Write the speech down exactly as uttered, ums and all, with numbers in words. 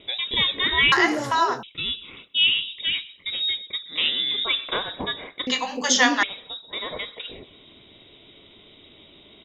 Che comunque c'è una